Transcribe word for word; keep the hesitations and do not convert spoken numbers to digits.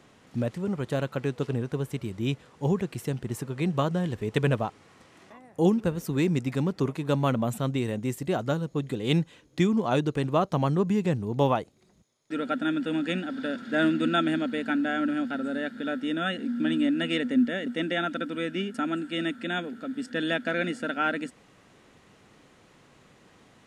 මැතිවරණ ප්‍රචාර කටයුත්තක නිරතව සිටියේදී ඔහුට කිසියම් පිරිසකගෙන් බාධා එල්ල වී තිබෙනවා. ඔවුන් පැවසුවේ මිදිගම තුර්කි ගම්මාන මංසන්ධියේ රැඳී සිටි අදාළ පුද්ගලයන් තියුණු ආයුධ පෙන්වා තමන්ව බියගැන්වූ බවයි. දුරකථන ඇමතුමකින් අපිට දැනුම් දුන්නා මෙහෙම අපේ කණ්ඩායමට මෙහෙම කරදරයක් වෙලා තියෙනවා ඉක්මනින් එන්න කියලා එතෙන්ට. එතෙන්ට යන අතරතුරේදී සමන් කියන එක්කෙනා පිස්ටල් එකක් අරගෙන ඉස්සර කාර් එකේ